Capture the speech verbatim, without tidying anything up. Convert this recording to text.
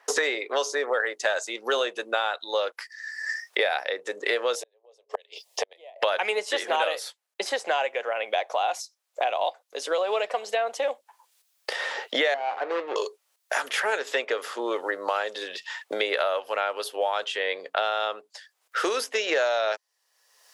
See, we'll see where he tests. He really did not look. Yeah, it did. It wasn't. It wasn't pretty to me. Yeah, but I mean, it's just not. A, it's just not a good running back class at all. Is really what it comes down to. Yeah, I mean, I'm trying to think of who it reminded me of when I was watching. Um, who's the? Uh,